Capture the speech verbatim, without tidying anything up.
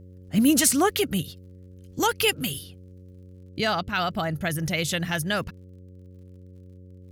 I mean, just look at me. Look at me. Your PowerPoint presentation has no